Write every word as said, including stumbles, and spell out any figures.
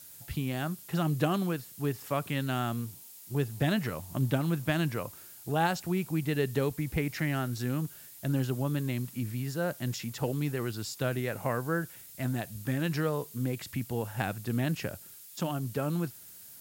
p m because I'm done with with fucking um with Benadryl. I'm done with Benadryl. Last week we did a dopey Patreon Zoom, and there's a woman named Evisa, and she told me there was a study at Harvard and that Benadryl makes people have dementia. So I'm done with